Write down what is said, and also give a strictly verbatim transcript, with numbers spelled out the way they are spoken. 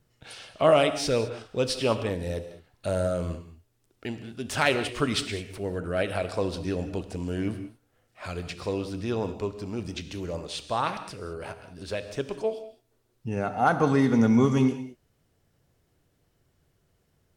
All right, so let's jump in, Ed. Um, the title's pretty straightforward, right? How to close a deal and book the move. How did you close the deal and book the move? Did you do it on the spot, or is that typical? Yeah, I believe in the moving